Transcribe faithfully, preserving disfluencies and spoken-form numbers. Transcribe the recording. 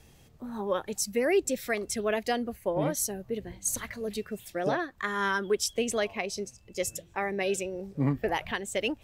Oh, well, it's very different to what I've done before. Mm-hmm. So a bit of a psychological thriller, yeah. um, which these locations just are amazing mm-hmm. for that kind of setting.